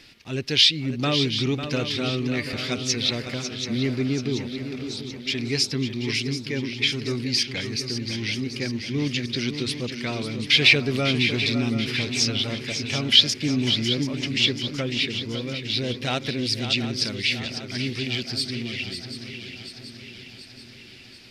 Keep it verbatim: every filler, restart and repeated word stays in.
Ale też i małych grup teatralnych harcerzaka mnie by nie było. Czyli jestem dłużnikiem środowiska, jestem dłużnikiem ludzi, którzy tu spotkałem. Przesiadywałem godzinami w harcerzaka i tam wszystkim mówiłem, oczywiście pukali się w głowę, że teatrem zwiedzimy cały świat. A nie mówili, że to jest niemożliwe.